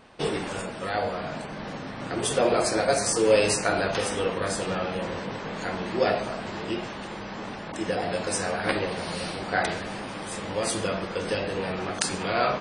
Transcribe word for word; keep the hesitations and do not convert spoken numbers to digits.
Perawat. Kami sudah melaksanakan sesuai standar prosedur operasional yang kami buat, Pak. Jadi tidak ada kesalahan yang kami lakukan. Semua sudah bekerja dengan maksimal.